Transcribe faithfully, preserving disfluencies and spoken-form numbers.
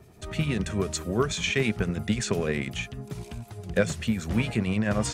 S P into its worst shape in the diesel age. S P's weakening and